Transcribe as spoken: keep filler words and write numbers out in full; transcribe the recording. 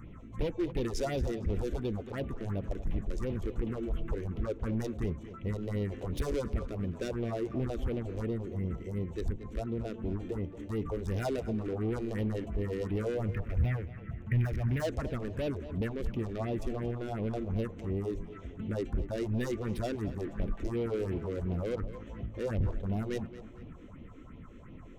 poco interesadas en los procesos democráticos, en la participación. Nosotros no vemos, por ejemplo, actualmente en el Consejo Departamental no hay una sola mujer en, en, en desocupando una de, de concejala como lo hubo en, en el periodo antepasado. En la Asamblea Departamental vemos que no hay sino una, una mujer, que es la diputada Inés González del partido del gobernador, eh, afortunadamente.